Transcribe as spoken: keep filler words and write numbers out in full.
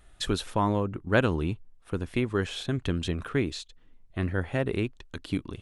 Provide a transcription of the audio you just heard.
This was followed readily, for the feverish symptoms increased, and her head ached acutely.